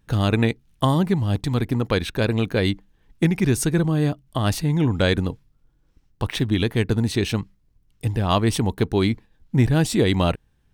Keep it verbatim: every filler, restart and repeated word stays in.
കാറിനെ ആകെ മാറ്റിമറിക്കുന്ന പരിഷ്കാരങ്ങൾക്കായി എനിക്ക് രസകരമായ ആശയങ്ങളുണ്ടായിരുന്നു, പക്ഷേ വില കേട്ടതിന് ശേഷം എന്റെ ആവേശമൊക്കെ പോയി നിരാശയായി മാറി.